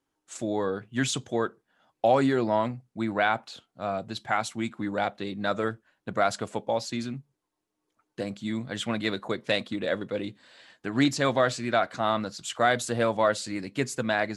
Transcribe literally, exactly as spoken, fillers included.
for your support all year long. We wrapped uh, this past week, we wrapped another Nebraska football season. Thank you. I just want to give a quick thank you to everybody that reads Hail Varsity dot com, that subscribes to Hail Varsity, that gets the magazine.